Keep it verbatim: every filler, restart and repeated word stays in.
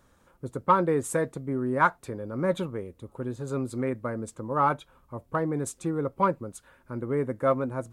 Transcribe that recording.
Mister Pandey is said to be reacting in a measured way to criticisms made by Mister Maraj of prime ministerial appointments and the way the government has